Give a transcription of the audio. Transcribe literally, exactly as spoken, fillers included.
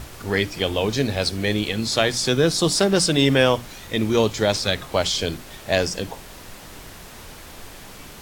great theologian, has many insights to this. So send us an email and we'll address that question as a